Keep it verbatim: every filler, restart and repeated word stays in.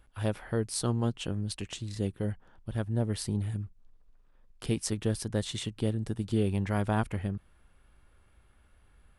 I have heard so much of Mister Cheesacre, but have never seen him." Kate suggested that she should get into the gig and drive after him.